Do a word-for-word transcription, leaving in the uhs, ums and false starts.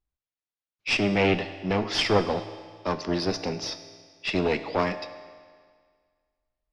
She made no struggle of resistance. She lay quiet.